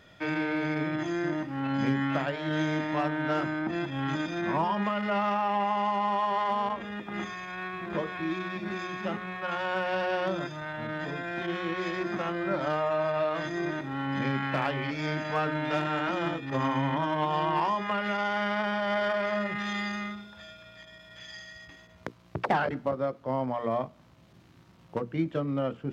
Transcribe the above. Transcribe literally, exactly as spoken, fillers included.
Pad Amala Koti Tanna Koti Tanna Nitai Pad Amala Nitai Pad Kamala Koti Chandra